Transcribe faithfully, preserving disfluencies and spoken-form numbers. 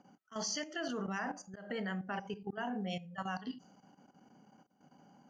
Els centres urbans depenen particularment de l'agricultura.